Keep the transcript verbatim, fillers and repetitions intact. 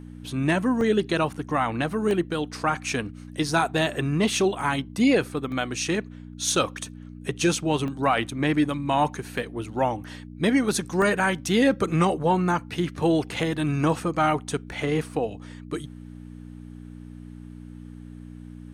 never really get off the ground, never really build traction, is that their initial idea for the membership sucked. It just wasn't right. Maybe the market fit was wrong. Maybe it was a great idea, but not one that people cared enough about to pay for. But